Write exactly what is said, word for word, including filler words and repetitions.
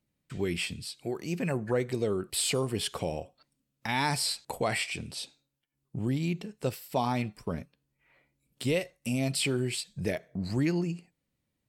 situations, or even a regular service call, ask questions. Read the fine print. Get answers that really